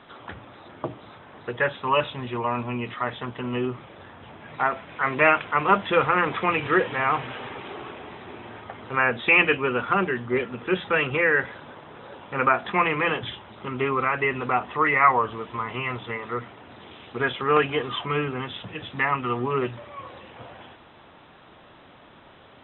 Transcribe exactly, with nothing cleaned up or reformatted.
But that's the lessons you learn when you try something new. I, I'm down. I'm up to one hundred twenty grit now, and I had sanded with one hundred grit. But this thing here, in about twenty minutes, can do what I did in about three hours with my hand sander. But it's really getting smooth, and it's it's down to the wood.